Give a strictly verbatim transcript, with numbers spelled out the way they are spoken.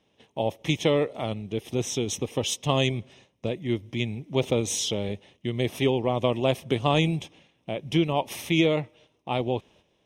of Peter, and if this is the first time that you've been with us, uh, you may feel rather left behind. Uh, do not fear. I will